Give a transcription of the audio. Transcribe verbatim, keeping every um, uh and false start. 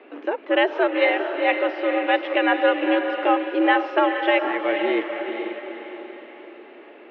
Trę sobie jako suróweczkę na drobniutko i na soczek. Najważniejsze.